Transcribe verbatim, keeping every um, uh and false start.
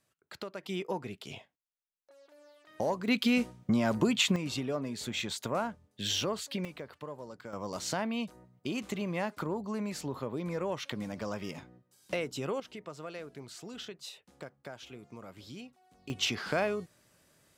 Кто такие огрики? Огрики — необычные зеленые существа с жесткими, как проволока, волосами и тремя круглыми слуховыми рожками на голове. Эти рожки позволяют им слышать, как кашляют муравьи и чихают